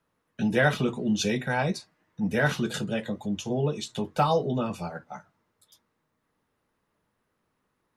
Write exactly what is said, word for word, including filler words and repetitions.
Een dergelijke onzekerheid, een dergelijk gebrek aan controle is totaal onaanvaardbaar.